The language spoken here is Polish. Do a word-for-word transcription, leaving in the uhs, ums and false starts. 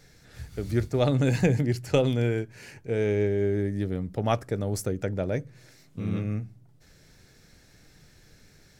wirtualny, wirtualny yy, nie wiem, pomadkę na usta i tak dalej. Mm.